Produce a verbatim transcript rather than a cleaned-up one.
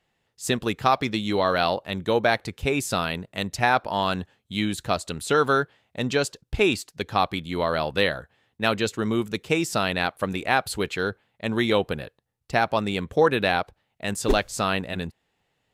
Simply copy the U R L and go back to Ksign and tap on Use Custom Server and just paste the copied U R L there. Now just remove the Ksign app from the app switcher and reopen it. Tap on the imported app and select Sign and install.